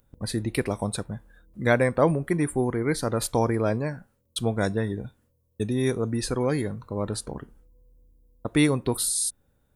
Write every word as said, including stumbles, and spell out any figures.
Masih dikit lah konsepnya. Nggak ada yang tahu, mungkin di full release ada storyline-nya, semoga aja gitu. Jadi lebih seru lagi kan kalau ada story. Tapi untuk